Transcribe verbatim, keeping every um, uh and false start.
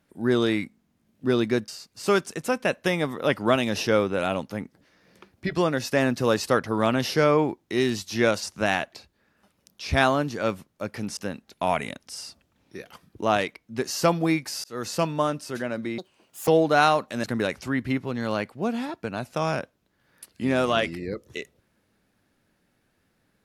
really, really good. So it's it's like that thing of like running a show that I don't think people understand until they start to run a show is just that challenge of a constant audience. Yeah. Like that some weeks or some months are going to be sold out and there's going to be like three people and you're like, what happened? I thought, you know, like, yep. it,